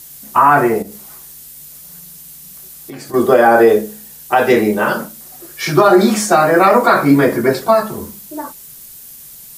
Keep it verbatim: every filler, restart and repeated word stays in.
are x plus doi are Adelina și doar X are Raluca, că îi mai trebuie patru. Da.